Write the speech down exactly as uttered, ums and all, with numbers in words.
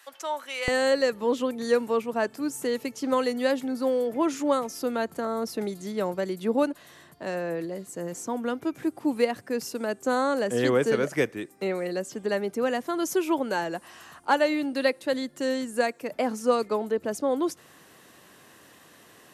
En temps réel, bonjour Guillaume, bonjour à tous. Et effectivement, les nuages nous ont rejoints ce matin, ce midi en Vallée du Rhône. Euh, là, ça semble un peu plus couvert que ce matin. La suite et ouais, ça va se gâter. Et ouais, la suite de la météo à la fin de ce journal. À la une de l'actualité, Isaac Herzog en déplacement en Australie.